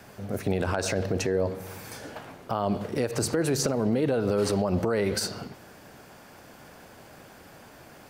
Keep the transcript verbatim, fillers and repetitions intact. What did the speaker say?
if you need a high strength material. Um, if the spares we sent out were made out of those and one breaks,